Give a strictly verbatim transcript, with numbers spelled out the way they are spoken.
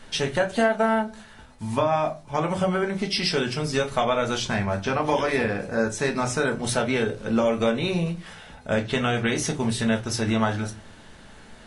شرکت کردن و حالا میخوایم ببینیم که چی شده، چون زیاد خبر ازش نیامد. جناب آقای سید ناصر موسوی لارگانی که نایب رئیس کمیسیون اقتصادی مجلس